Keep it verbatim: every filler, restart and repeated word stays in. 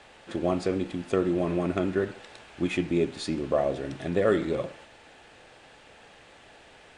to one seventy-two dot thirty-one one hundred, we should be able to see the browser. And there you go.